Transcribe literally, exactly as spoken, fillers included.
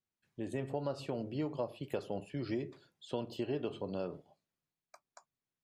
Les informations biographiques à son sujet sont tirées de son œuvre.